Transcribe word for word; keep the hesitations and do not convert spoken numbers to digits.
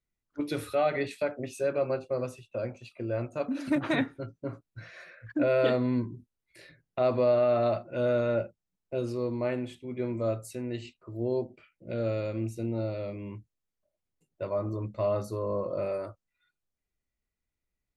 Gute Frage. Ich frage mich selber manchmal, was ich da eigentlich gelernt habe. Ähm, aber äh, also mein Studium war ziemlich grob äh, im Sinne, ähm, da waren so ein paar so äh,